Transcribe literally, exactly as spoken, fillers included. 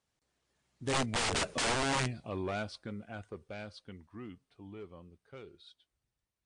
They were the only Alaskan Athabascan group to live on the coast.